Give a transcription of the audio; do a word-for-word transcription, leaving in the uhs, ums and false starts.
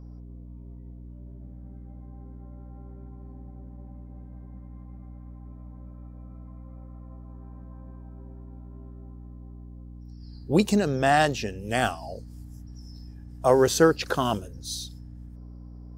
We can imagine now a research commons